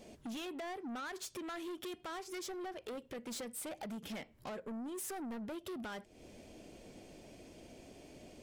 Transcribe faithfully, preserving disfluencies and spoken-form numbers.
ये दर मार्च तिमाही के पाँच दशमलव एक प्रतिशत से अधिक है और उन्नीस सौ नब्बे के बाद